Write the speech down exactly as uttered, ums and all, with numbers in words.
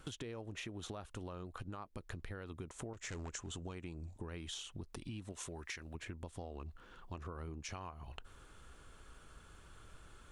Dale, when she was left alone, could not but compare the good fortune which was awaiting Grace with the evil fortune which had befallen on her own child.